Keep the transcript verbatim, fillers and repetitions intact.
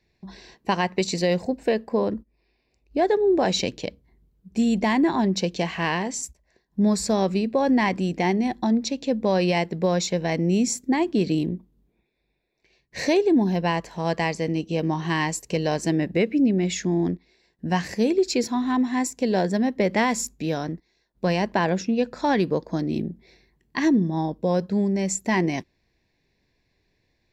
فقط به چیزای خوب فکر کن. یادمون باشه که دیدن آنچه که هست مساوی با ندیدن آنچه که باید باشه و نیست نگیریم. خیلی موهبت‌ها در زندگی ما هست که لازمه ببینیمشون و خیلی چیزها هم هست که لازمه به دست بیان. باید براشون یه کاری بکنیم. اما با دونستن